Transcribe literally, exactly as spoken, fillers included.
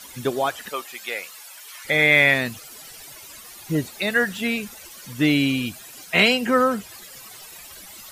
to watch coach a game. And his energy, the anger,